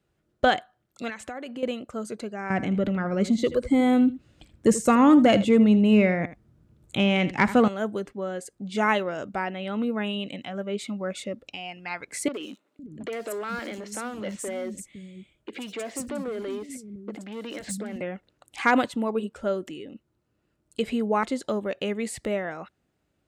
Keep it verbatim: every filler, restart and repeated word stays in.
But when I started getting closer to God and building my relationship with him, the song that drew me near and I fell in love with was Jireh by Naomi Rain in Elevation Worship and Maverick City. There's a line in the song that says, if he dresses the lilies with beauty and splendor, how much more will he clothe you? If he watches over every sparrow,